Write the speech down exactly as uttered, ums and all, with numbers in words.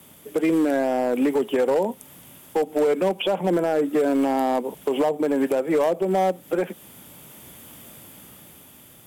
πριν ε, λίγο καιρό, όπου ενώ ψάχναμε να, να προσλάβουμε ενενήντα δύο άτομα, βρέθηκε